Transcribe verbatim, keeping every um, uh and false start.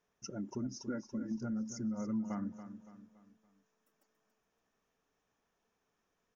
ist ein Kunstwerk von internationalem Rang.